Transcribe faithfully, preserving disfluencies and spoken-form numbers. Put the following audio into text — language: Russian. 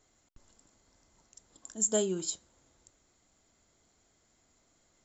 сдаюсь